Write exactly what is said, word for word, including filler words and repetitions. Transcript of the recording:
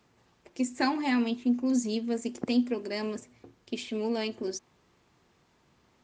que são realmente inclusivas e que têm programas que estimulam a inclusão.